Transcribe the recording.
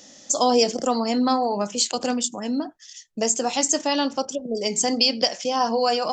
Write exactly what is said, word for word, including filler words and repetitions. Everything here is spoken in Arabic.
اه هي فترة مهمة ومفيش فترة مش مهمة، بس بحس فعلا فترة ان الانسان بيبدأ فيها هو يقف